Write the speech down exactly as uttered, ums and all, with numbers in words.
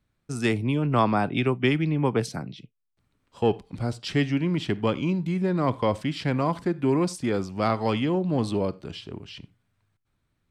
ذهنی و نامرئی رو ببینیم و بسنجیم. خب پس چجوری میشه با این دید ناکافی شناخت درستی از وقایع و موضوعات داشته باشیم؟